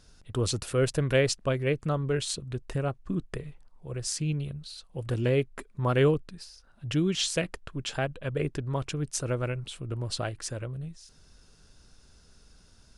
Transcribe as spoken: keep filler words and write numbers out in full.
It was at first embraced by great numbers of the Therapeutae, or Essenians, of the Lake Mareotis, a Jewish sect which had abated much of its reverence for the Mosaic ceremonies.